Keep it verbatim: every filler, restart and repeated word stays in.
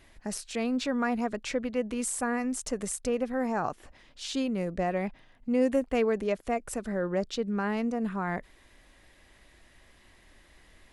A stranger might have attributed these signs to the state of her health. She knew better, knew that they were the effects of her wretched mind and heart.